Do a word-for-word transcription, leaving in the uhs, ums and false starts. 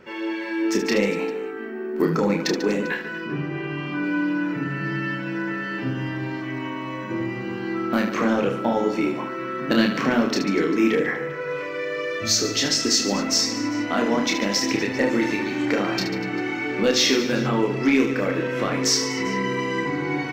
Today, we're going to win. I'm proud of all of you, and I'm proud to be your leader. So just this once, I want you guys to give it everything you've got. Let's show them how a real Garden fights.